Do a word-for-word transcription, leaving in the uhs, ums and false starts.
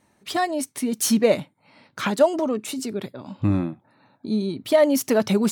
피아니스트의 집에 가정부로 취직을 해요. 음. 이 피아니스트가 되고